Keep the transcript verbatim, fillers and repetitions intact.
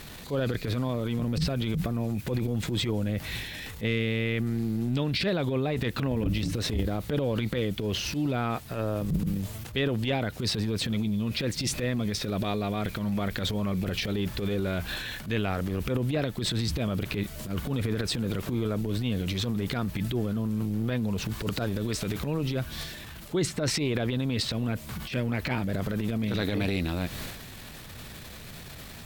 perché sennò arrivano messaggi che fanno un po' di confusione. E, non c'è la Gollai Technology stasera, però ripeto, sulla um, per ovviare a questa situazione, quindi non c'è il sistema che se la palla varca o non varca suona al braccialetto del, dell'arbitro. Per ovviare a questo sistema, perché alcune federazioni, tra cui quella bosniaca, ci sono dei campi dove non vengono supportati da questa tecnologia, questa sera viene messa una, c'è una camera praticamente, la camerina, dai.